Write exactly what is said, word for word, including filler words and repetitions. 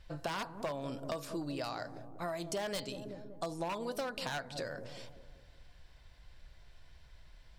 the backbone of who we are, our identity, along with our character.